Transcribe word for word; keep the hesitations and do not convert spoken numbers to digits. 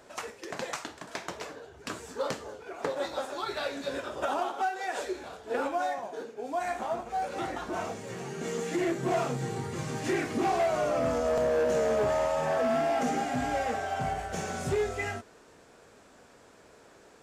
すごいラインが出た。半端ねえ。やばい。お前半端ねえ。ヒップホップヒップホップ